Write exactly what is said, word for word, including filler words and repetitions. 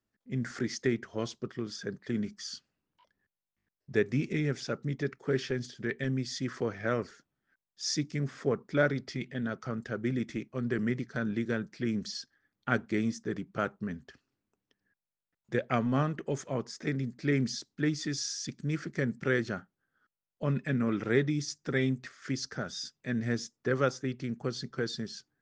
in Free State hospitals and clinics. The D A have submitted questions to the M E C for Health, seeking for clarity and accountability on the medical legal claims against the department. The amount of outstanding claims places significant pressure on an already strained fiscus and has devastating consequences